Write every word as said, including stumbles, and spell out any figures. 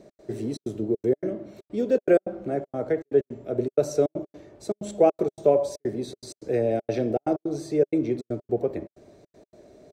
serviços do governo, e o Detran, né, com a carteira de habilitação, são os quatro top serviços é, agendados e atendidos dentro do Poupatempo.